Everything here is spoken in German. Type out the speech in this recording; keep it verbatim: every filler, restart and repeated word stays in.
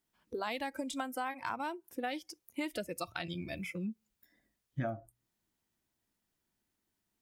Leider könnte man sagen, aber vielleicht hilft das jetzt auch einigen Menschen. Ja.